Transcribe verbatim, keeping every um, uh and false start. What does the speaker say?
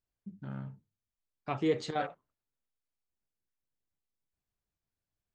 हाँ, काफी अच्छा।